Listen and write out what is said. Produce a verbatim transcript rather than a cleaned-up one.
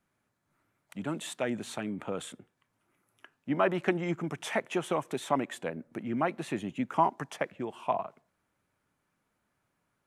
You don't stay the same person. You maybe can, you can protect yourself to some extent, but you make decisions. You can't protect your heart.